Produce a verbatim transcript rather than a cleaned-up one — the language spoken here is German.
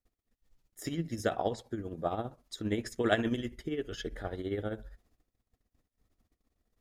Ziel dieser Ausbildung war, zunächst wohl eine militärische Karriere